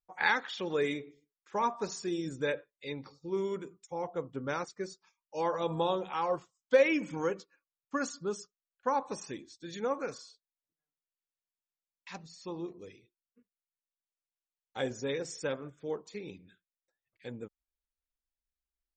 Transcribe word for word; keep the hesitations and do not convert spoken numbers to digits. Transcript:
actually, prophecies that include talk of Damascus are among our favorite Christmas prophecies. Did you know this? Absolutely. Isaiah seven fourteen. And the